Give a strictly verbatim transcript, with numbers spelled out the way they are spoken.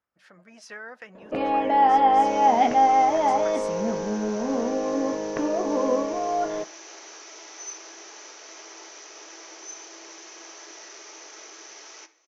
From reserve and youth